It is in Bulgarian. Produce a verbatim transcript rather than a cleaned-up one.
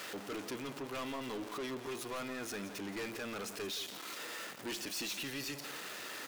Оперативна програма «Наука и образование за интелигентен растеж». Вижте всички визити